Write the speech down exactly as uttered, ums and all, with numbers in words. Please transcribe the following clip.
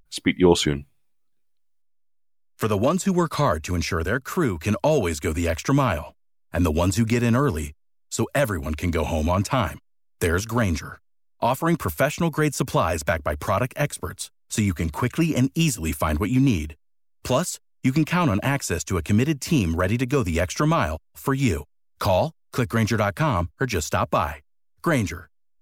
Speak to you all soon. For the ones who work hard to ensure their crew can always go the extra mile, and the ones who get in early so everyone can go home on time, there's Grainger, offering professional-grade supplies backed by product experts so you can quickly and easily find what you need. Plus, you can count on access to a committed team ready to go the extra mile for you. Call, click Grainger dot com, or just stop by. Grainger,